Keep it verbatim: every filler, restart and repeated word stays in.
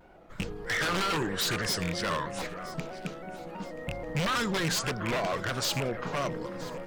Hello, citizens of... My wasted log have a small problem.